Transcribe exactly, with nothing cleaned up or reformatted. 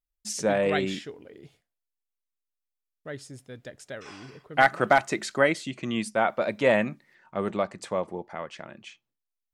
say Grace, surely. Grace is the dexterity equivalent. Acrobatics Grace, you can use that, but again, I would like a twelve willpower challenge.